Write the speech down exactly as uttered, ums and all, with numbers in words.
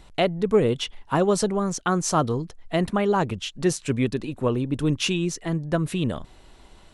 At the bridge, I was at once unsaddled and my luggage distributed equally between Cheese and Damfino.